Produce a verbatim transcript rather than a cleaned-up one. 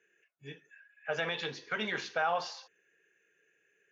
as I mentioned, putting your spouse